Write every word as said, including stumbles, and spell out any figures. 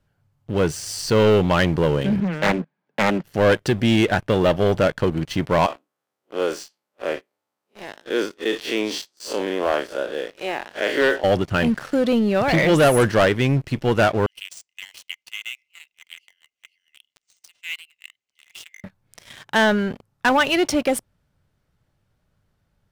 was so mind-blowing. Mm-hmm. And and for it to be at the level that Koguchi brought was like, yeah, it, was, it changed so many lives that day. Yeah, I hear all the time, including yours. People that were driving, people that were um I want you to take us